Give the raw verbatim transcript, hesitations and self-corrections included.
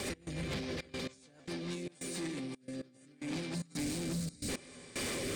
Seven years to every